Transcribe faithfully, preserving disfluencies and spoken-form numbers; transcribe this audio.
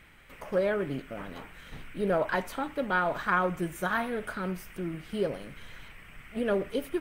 clarity on it. You know, I talked about how desire comes through healing. You know, if you